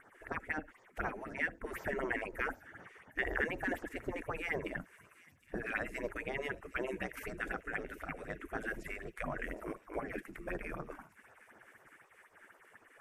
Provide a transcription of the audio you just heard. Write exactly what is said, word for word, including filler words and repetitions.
κάποια τραγούδια που φαινομενικά ε, ανήκαν σε αυτή την οικογένεια. Δηλαδή την οικογένεια του πενήντα εξήντα, αυτά που λέμε τα τραγούδια του Καζατζίδη και όλη, όλη αυτή την περίοδο.